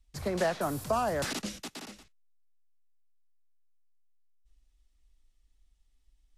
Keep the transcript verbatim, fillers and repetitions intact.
came back on fire.